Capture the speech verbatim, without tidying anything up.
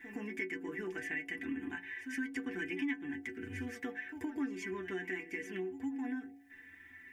ここ見ててこう評価されてたものがそういったことができなくなってくる。そうすると個々に仕事を与えてその個々の